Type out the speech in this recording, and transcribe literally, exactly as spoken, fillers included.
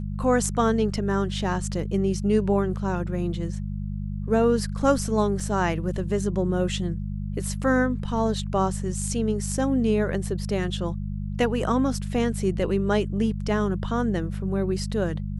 corresponding to Mount Shasta in these newborn cloud ranges, rose close alongside with a visible motion, its firm, polished bosses seeming so near and substantial that we almost fancied that we might leap down upon them from where we stood